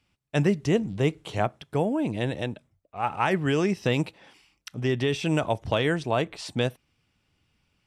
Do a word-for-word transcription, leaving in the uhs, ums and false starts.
And they didn't. They kept going. And and I really think the addition of players like Smith